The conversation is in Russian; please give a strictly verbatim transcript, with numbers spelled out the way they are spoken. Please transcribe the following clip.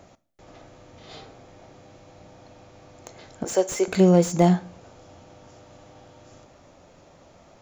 Зациклилась, да?